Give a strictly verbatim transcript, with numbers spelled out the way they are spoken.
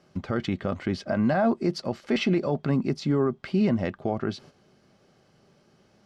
thirty countries, and now it's officially opening its European headquarters